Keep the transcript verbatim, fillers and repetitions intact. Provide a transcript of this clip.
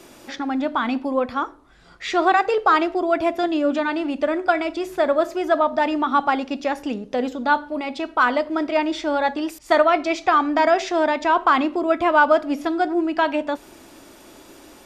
प्रश्न म्हणजे पाणी पुरवठा। शहरातील पाणी पुरवठ्याचं नियोजन आणि वितरण करण्याची सर्वस्वी जबाबदारी महापालिकेची असली तरी सुद्धा पुण्याचे पालकमंत्री आणि शहरातील सर्वात ज्येष्ठ आमदार शहराच्या पाणी पुरवठ्याबाबत विसंगत भूमिका घेत असतात।